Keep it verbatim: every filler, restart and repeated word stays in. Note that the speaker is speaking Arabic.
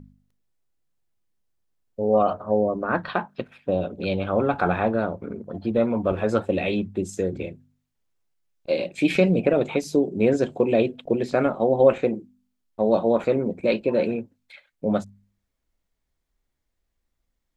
هو هو معاك حق في، يعني هقول لك على حاجة دي دايما بلاحظها في العيد بالذات يعني. آه، في فيلم كده بتحسه بينزل كل عيد كل سنة، هو هو الفيلم، هو هو فيلم تلاقي كده إيه،